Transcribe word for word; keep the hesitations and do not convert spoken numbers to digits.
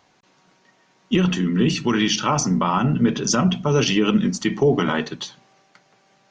Irrtümlich wurde die Straßenbahn mit samt Passagieren ins Depot geleitet.